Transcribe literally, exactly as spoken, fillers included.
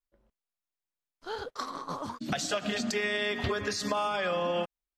I suck his dick with a smile.